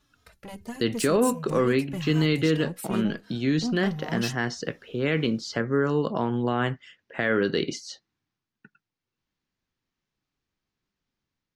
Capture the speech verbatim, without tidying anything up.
The joke originated on Usenet and has appeared in several online parodies.